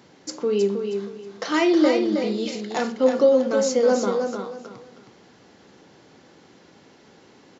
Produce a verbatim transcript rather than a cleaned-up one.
Cream, Kailan beef and Pongal nasi lemak.